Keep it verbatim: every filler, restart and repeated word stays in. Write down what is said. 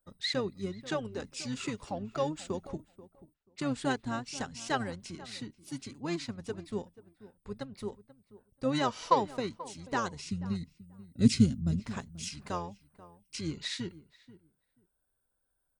受严重的资讯鸿沟所苦。就算他想向人解释自己为什么这么做，不这么做，都要耗费极大的心力，而且门槛极高。解释